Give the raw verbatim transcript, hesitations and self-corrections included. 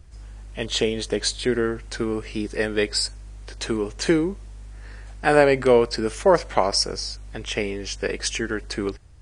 and change the extruder tool heat index to tool two, and then we go to the fourth process and change the extruder tool